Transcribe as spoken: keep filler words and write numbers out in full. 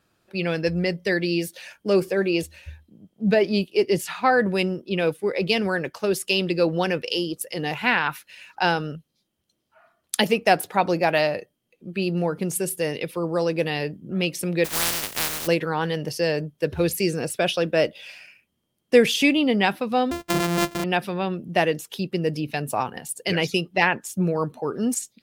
you know, in the mid thirties, low thirties. But you, it, it's hard when, you know, if we're, again, we're in a close game to go one of eight and a half. Um, I think that's probably got to be more consistent if we're really going to make some good later on in the, uh, the postseason, especially. But they're shooting enough of them, enough of them that it's keeping the defense honest. And yes. I think that's more important